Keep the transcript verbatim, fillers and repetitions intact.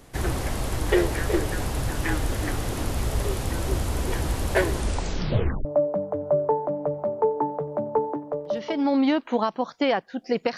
Je fais de mon mieux pour apporter à toutes les personnes